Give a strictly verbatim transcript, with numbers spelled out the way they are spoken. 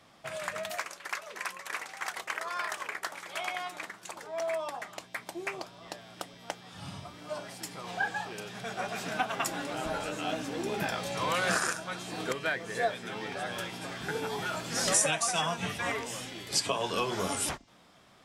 Go back there. This next song is called Oh Love.